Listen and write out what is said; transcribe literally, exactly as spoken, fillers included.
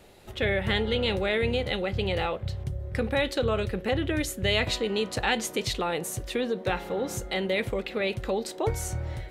after handling and wearing it and wetting it out. Compared to a lot of competitors, they actually need to add stitch lines through the baffles and therefore create cold spots.